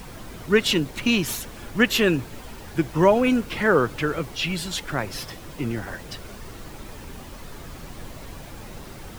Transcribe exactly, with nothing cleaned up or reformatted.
rich in peace, rich in the growing character of Jesus Christ in your heart.